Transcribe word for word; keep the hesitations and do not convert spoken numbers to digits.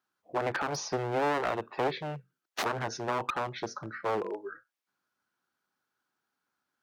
When it comes to neural adaptation, one has no conscious control over it.